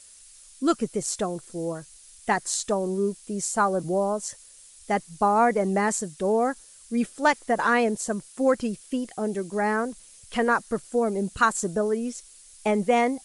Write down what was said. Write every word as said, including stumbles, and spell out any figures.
Look at this stone floor, that stone roof, these solid walls. That barred and massive door reflect that I am some forty feet underground, cannot perform impossibilities, and then